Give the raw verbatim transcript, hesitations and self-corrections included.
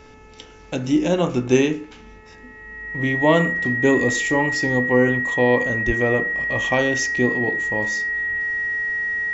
at the end of the day we want to build A strong Singaporean core and develop A higher skilled workforce